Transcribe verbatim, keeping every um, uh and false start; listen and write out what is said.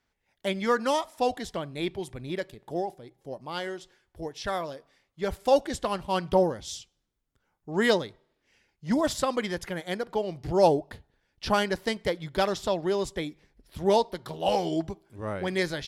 and you're not focused on Naples, Bonita, Cape Coral, Fort Myers, Port Charlotte, you're focused on Honduras. Really. You are somebody that's going to end up going broke trying to think that you got to sell real estate throughout the globe right. when there's a